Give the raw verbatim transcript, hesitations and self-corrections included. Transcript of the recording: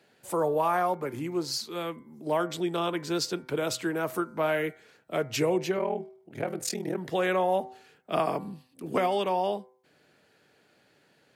for a while, but he was uh, largely non-existent. Pedestrian effort by uh, JoJo. We haven't seen him play at all, um, well at all.